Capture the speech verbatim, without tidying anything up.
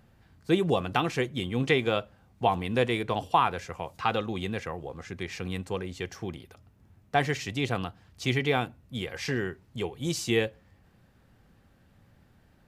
所以我们当时引用这个网民的这段话的时候，他的录音的时候，我们是对声音做了一些处理的。但是实际上呢，其实这样也是有一些